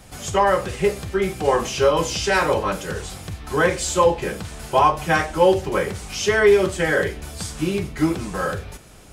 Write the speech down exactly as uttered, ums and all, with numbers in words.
Star of the hit Freeform shows Shadowhunters, Greg Sulkin, Bobcat Goldthwait, Sherry O'Terry, Steve Guttenberg.